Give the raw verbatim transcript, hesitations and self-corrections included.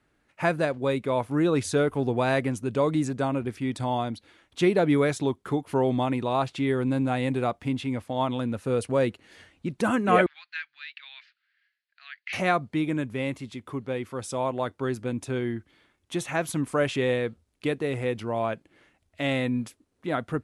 have that week off, really circle the wagons. The doggies have done it a few times. G W S looked cooked for all money last year, and then they ended up pinching a final in the first week. You don't know yep. what that week off, like, how big an advantage it could be for a side like Brisbane to just have some fresh air, get their heads right, and you know, pre-